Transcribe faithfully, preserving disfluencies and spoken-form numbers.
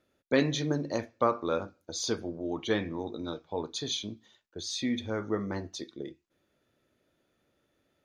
Benjamin F. Butler, a Civil War general and a politician, pursued her romantically.